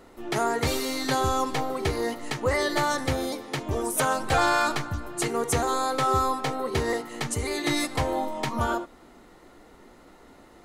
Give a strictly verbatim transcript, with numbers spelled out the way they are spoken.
Alilambuye welani musanga chino chala